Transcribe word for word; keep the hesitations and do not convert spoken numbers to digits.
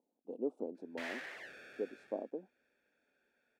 They're no friends of mine, said his father.